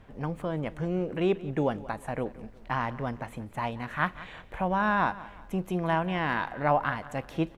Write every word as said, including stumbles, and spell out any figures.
น้องเฟิร์นอย่าเพิ่งรีบด่วนตัดสรุปด่วนตัดสินใจนะคะเพราะว่าจริงๆแล้วเนี่ยเราอาจจะคิด